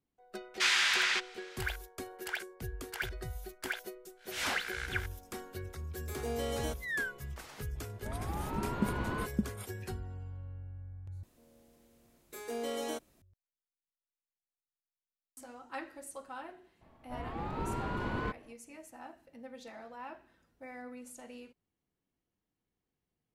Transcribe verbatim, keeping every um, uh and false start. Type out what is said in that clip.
So I'm Crystal Kahn, and I'm a postdoc here at U C S F in the Ruggiero Lab, where we study